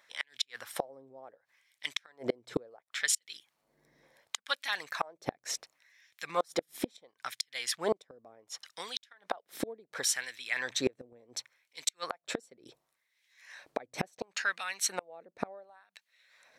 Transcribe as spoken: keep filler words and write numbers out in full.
the energy of the falling water and turn it into electricity. To put that in context, the most efficient of today's wind turbines only turn about forty percent of the energy of the wind into electricity. By testing turbines in the water power lab,